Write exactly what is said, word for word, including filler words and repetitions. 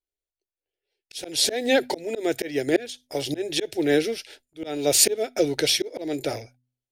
S'ensenya com una matèria més als nens japonesos durant la seva educació elemental.